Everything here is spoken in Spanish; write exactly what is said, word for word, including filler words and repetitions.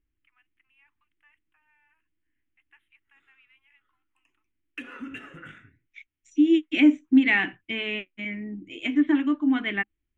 que mantenía juntas esta, estas fiestas navideñas en conjunto? Sí, es, mira, eh, eso es algo como de la